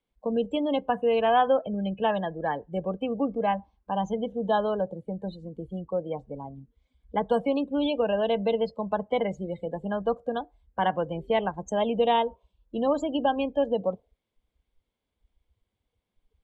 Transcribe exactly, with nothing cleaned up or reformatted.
convirtiendo un espacio degradado en un enclave natural, deportivo y cultural para ser disfrutado los trescientos sesenta y cinco días del año. La actuación incluye corredores verdes con parterres y vegetación autóctona para potenciar la fachada litoral y nuevos equipamientos deportivos.